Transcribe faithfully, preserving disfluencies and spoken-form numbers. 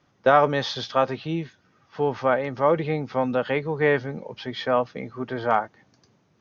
Daarom is de strategie voor vereenvoudiging van de regelgeving op zichzelf een goede zaak.